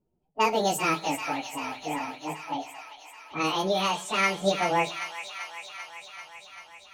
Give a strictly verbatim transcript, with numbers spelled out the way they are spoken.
Dubbing is not their forte, really. Let's face it. Uh, and you have sound people work